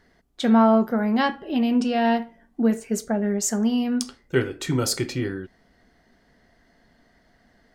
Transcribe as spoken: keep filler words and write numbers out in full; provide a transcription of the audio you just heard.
Jamal growing up in India with his brother Salim. They're the two musketeers.